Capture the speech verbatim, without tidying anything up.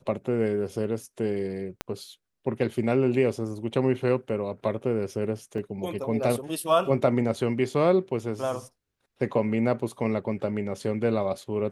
aparte de, de ser este, pues, porque al final del día, o sea, se escucha muy feo, pero aparte de ser este, como que contaminación visual, contaminación visual, pues es, claro. te combina pues con la contaminación de la basura